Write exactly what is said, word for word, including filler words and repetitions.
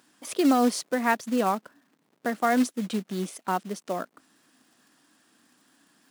Eskimos, perhaps the auk, performs the duties of the stork.